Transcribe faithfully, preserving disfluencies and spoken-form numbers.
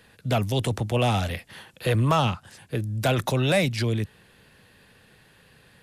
dal voto popolare, eh, ma eh, dal collegio elettorale